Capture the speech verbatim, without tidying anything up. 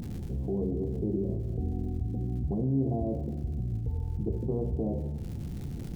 for this video. When you have the process